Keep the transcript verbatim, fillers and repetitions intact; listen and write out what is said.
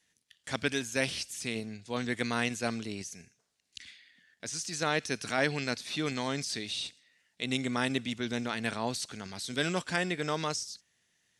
Kapitel sechzehn wollen wir gemeinsam lesen. Es ist die Seite dreihundertvierundneunzig in den Gemeindebibeln, wenn du eine rausgenommen hast. Und wenn du noch keine genommen hast,